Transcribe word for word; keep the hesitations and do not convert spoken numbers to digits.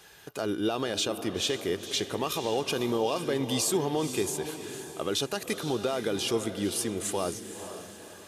על למה ישבתי בשקט כשכמה חברות שאני מעורב בהן גייסו המון כסף, אבל שתקתי כמו דג על שווי גיוסי מופרז.